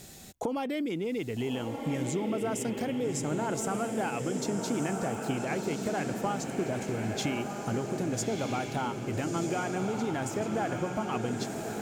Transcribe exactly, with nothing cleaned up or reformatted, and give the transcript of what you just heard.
Koma dai menene dalilin, yanzu maza sun karbe sana'ar samar da abincin ci nan take da ake kira da fast food a turanci. A lokutan da suka gabata, idan an ga namiji na sayar da dafaffen abinci